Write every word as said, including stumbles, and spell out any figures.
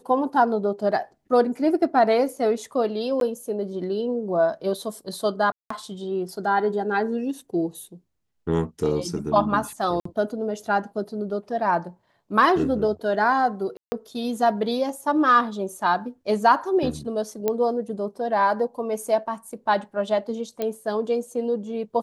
como está no doutorado, por incrível que pareça, eu escolhi o ensino de língua, eu sou, eu sou da parte de, sou da área de análise do discurso, Ah, tá, é, você é de da linguística. formação, tanto no mestrado quanto no doutorado. Mas no Uhum, doutorado, eu quis abrir essa margem, sabe? Exatamente uhum, no meu segundo ano de doutorado, eu comecei a participar de projetos de extensão de ensino de